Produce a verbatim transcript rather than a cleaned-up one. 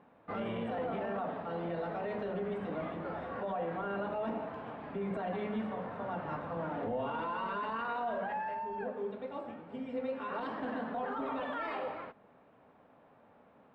ดีใจที่ได้แบบมาเรียนแล้วก็ได้เจอพี่ๆศิลปินบ่อยมากแล้วก็ดีใจที่พี่เขาเข้ามาทักเข้ามาว้าวแต่หนูหนูจะไม่เข้าสิงพี่ใช่ไหมคะตอนคุยกันเนี่ย